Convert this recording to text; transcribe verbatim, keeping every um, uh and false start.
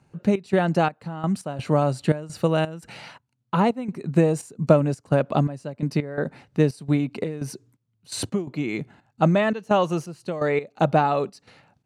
Patreon.com slash Roz Dresvelez. I think this bonus clip on my second tier this week is spooky. Amanda tells us a story about